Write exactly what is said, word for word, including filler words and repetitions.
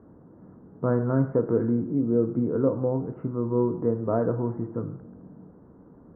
by line separately it will be a lot more achievable than by the whole system